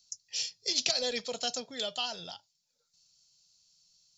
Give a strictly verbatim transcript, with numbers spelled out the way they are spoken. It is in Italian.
Il cane ha riportato qui la palla!